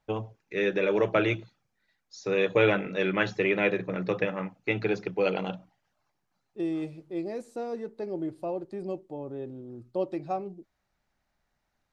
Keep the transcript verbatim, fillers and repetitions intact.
eh, de la Europa League se juegan el Manchester United con el Tottenham. ¿Quién crees que pueda ganar? Eh, en esa yo tengo mi favoritismo por el Tottenham.